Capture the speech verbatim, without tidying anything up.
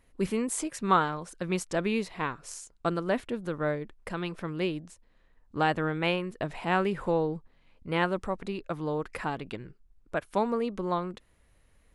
Within six miles of Miss W's house, on the left of the road coming from Leeds, lie the remains of Howley Hall, now the property of Lord Cardigan, but formerly belonged